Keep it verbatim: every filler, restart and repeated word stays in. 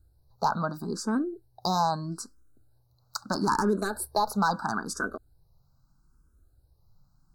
that motivation. And, but yeah, I mean, that's, that's my primary struggle.